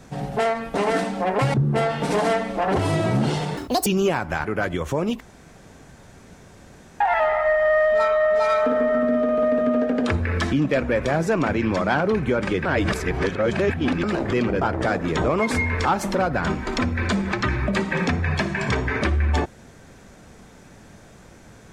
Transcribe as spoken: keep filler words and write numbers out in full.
Siniada radiofonic. Interpretează Marin Moraru, Gheorghe Maițe, Petroide, Indim, Demre, Arcadie Donos, Astradan.